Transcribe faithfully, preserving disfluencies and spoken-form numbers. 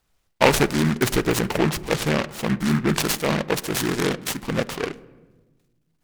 Außerdem ist er der Synchronsprecher von Dean Winchester aus der Serie Supernatural.